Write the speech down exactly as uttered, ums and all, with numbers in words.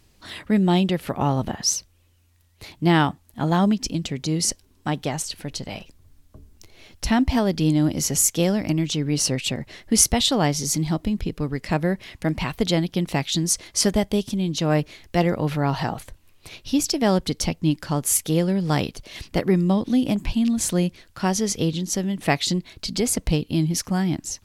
reminder for all of us. Now, allow me to introduce my guest for today. Tom Palladino is a scalar energy researcher who specializes in helping people recover from pathogenic infections so that they can enjoy better overall health. He's developed a technique called scalar light that remotely and painlessly causes agents of infection to dissipate in his clients.